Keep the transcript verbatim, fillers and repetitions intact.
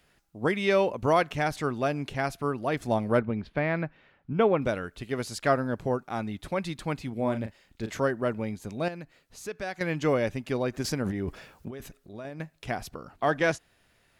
Radio broadcaster Len Kasper, lifelong Red Wings fan. No one better to give us a scouting report on the twenty twenty-one Detroit Red Wings than Len. Sit back and enjoy. I think you'll like this interview with Len Kasper. Our guest